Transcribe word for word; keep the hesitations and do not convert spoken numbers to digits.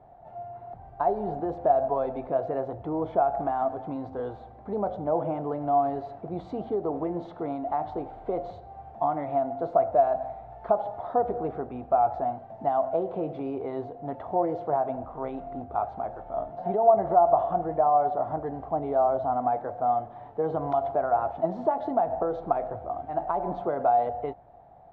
I use this bad boy because it has a dual shock mount, which means there's pretty much no handling noise. If you see here, the windscreen actually fits on your hand just like that. Cups perfectly for beatboxing. Now, A K G is notorious for having great beatbox microphones. You don't want to drop one hundred dollars or one hundred twenty dollars on a microphone. There's a much better option. And this is actually my first microphone, and I can swear by it. it